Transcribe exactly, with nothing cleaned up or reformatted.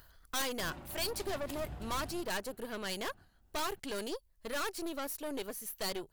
ఆయన French governor మాజీ రాజగృహం అయిన పార్క్ లోని రాజ్ నివాస్ లో నివసిస్తారు.